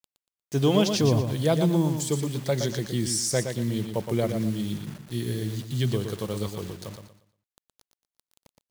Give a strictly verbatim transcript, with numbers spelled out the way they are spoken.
Ты думаешь, чего? Я думаю, все будет так же, как и с всякими популярными едой, которая заходит там.